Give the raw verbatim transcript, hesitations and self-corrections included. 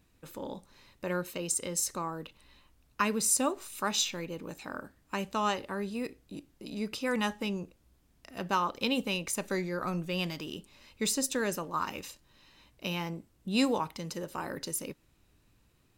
beautiful, but her face is scarred. I was so frustrated with her. I thought, are you, you, you care nothing about anything except for your own vanity. Your sister is alive, and you walked into the fire to save her.